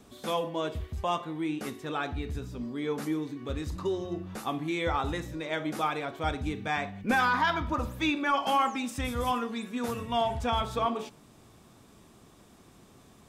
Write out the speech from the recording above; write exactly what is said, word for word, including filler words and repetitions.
So much fuckery until I get to some real music, but it's cool. I'm here, I listen to everybody, I try to get back. Now, I haven't put a female R and B singer on the review in a long time, so I'm gonna